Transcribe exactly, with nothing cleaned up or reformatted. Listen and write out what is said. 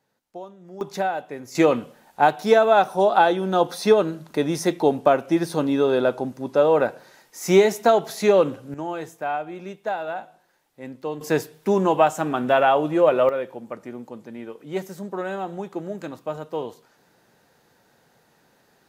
Pon mucha atención. Aquí abajo hay una opción que dice compartir sonido de la computadora. Si esta opción no está habilitada, entonces tú no vas a mandar audio a la hora de compartir un contenido. Y este es un problema muy común que nos pasa a todos.